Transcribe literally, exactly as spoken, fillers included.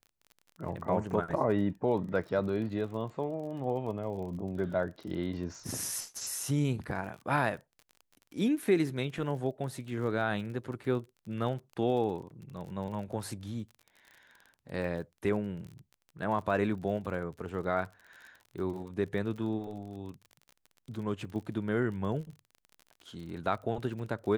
É um É bom caos demais. total. E, pô, daqui a dois dias lança um novo, né? O Doom The Dark Ages. Sim, cara. Ah, infelizmente eu não vou conseguir jogar ainda porque eu não tô, não, não, não consegui é, ter um, né, um aparelho bom pra para jogar. Eu dependo do, do notebook do meu irmão, que ele dá conta de muita coisa.